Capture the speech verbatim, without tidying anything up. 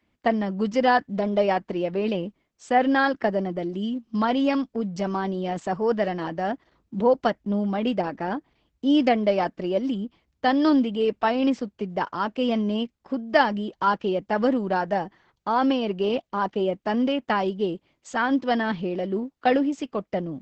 ತನ್ನ ಗುಜರಾತ್ ದಂಡಯಾತ್ರೆಯ ವೇಳೆ ಸರ್ನಾಲ್ ಕದನದಲ್ಲಿ ಮರಿಯಂ-ಉಜ್-ಜಮಾನಿಯ ಸಹೋದರನಾದ ಭೋಪತ್‌ನು ಮಡಿದಾಗ, ಈ ದಂಡಯಾತ್ರೆಯಲ್ಲಿ ತನ್ನೊಂದಿಗೆ ಪಯಣಿಸುತ್ತಿದ್ದ ಆಕೆಯನ್ನೇ ಖುದ್ದಾಗಿ ಆಕೆಯ ತವರೂರಾದ ಆಮೇರ್‌ಗೆ ಆಕೆಯ ತಂದೆ ತಾಯಿಗೆ ಸಾಂತ್ವನ ಹೇಳಲು ಕಳುಹಿಸಿಕೊಟ್ಟನು.